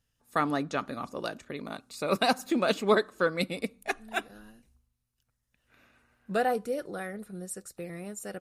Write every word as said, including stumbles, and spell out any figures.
from like jumping off the ledge pretty much. So that's too much work for me. Oh my God. But I did learn from this experience that